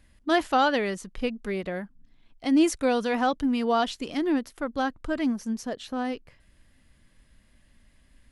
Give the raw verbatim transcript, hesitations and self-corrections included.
My father is a pig breeder, and these girls are helping me wash the innards for black puddings and such like.